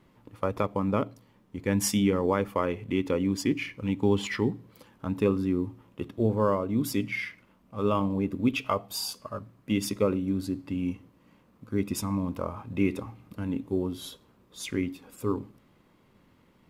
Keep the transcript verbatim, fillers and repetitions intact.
If I tap on that, you can see your Wi-Fi data usage, and it goes through and tells you the overall usage along with which apps are basically using the greatest amount of data, and it goes straight through.